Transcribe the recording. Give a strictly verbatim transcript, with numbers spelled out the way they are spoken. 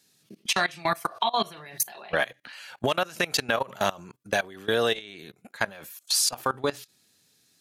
charge more for all of the rooms that way. Right. One other thing to note um, that we really kind of suffered with